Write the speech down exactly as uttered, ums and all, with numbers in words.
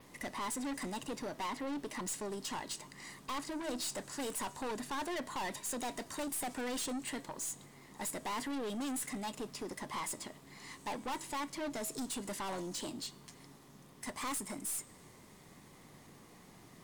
The capacitor connected to a battery becomes fully charged, after which the plates are pulled farther apart so that the plate separation triples, as the battery remains connected to the capacitor. By what factor does each of the following change? Capacitance,